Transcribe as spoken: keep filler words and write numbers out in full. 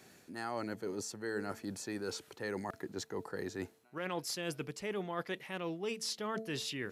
now, and if it was severe enough, you'd see this potato market just go crazy. Reynolds says the potato market had a late start this year.